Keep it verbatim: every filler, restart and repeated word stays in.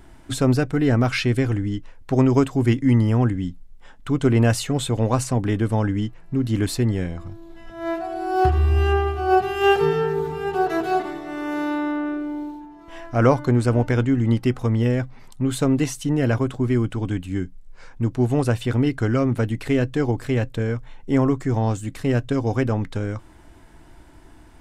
Nous sommes appelés à marcher vers lui pour nous retrouver unis en lui. Toutes les nations seront rassemblées devant lui, nous dit le Seigneur. Alors que nous avons perdu l'unité première, nous sommes destinés à la retrouver autour de Dieu. Nous pouvons affirmer que l'homme va du Créateur au Créateur, et en l'occurrence du Créateur au Rédempteur.